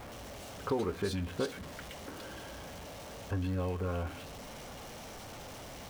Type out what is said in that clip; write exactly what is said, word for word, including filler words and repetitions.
quarter fifty, and the old uh,